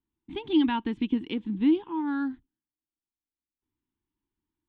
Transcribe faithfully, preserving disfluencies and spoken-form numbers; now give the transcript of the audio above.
thinking about this because if they are